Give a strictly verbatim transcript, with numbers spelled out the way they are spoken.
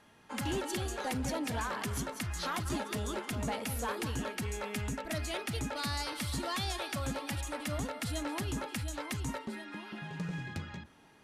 DJ Kanchan Raj Hajipur Vaishali presented by शिवाय recording studio Jamui.